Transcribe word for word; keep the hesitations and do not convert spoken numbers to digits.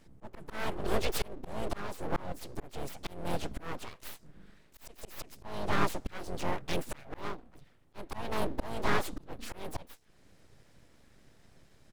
about one hundred ten billion dollars for roads, bridges, and major projects, sixty-six billion dollars for passenger and freight rail, and thirty-nine billion dollars for public transit.